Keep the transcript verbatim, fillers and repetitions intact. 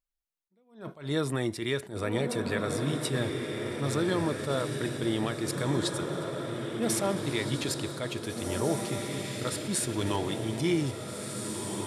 Довольно полезное и интересное занятие для развития, назовем это предпринимательской мышцей. Я сам периодически в качестве тренировки расписываю новые идеи,